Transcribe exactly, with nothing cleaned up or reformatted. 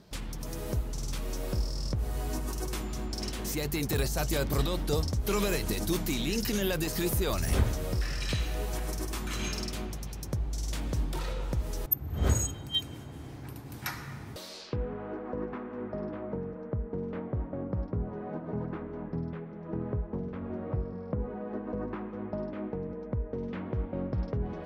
Siete interessati al prodotto? Troverete tutti i link nella descrizione.